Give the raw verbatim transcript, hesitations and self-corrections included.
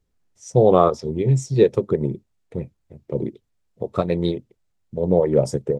そうなんですよ。ユーエスジェー 特に、ね、やっぱりお金に物を言わせて